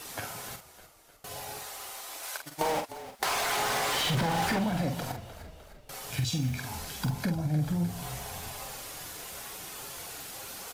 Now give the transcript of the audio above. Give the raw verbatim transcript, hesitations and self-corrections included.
기독교만 해도, 개신교, 기독교만 해도